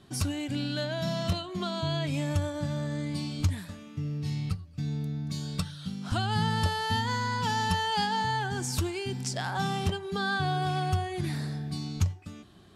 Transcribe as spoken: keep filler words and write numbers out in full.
Sweet love of mine. Oh, sweet child of mine.